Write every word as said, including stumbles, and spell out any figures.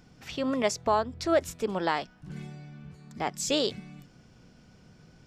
human response towards stimuli. Let's see.